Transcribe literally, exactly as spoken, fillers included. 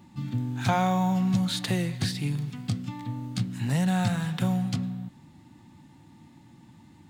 I almost text you, and then I don't.